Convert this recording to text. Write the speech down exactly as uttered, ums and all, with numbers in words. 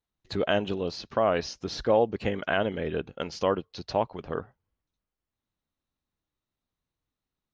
To Angela's surprise, the skull became animated and started to talk with her.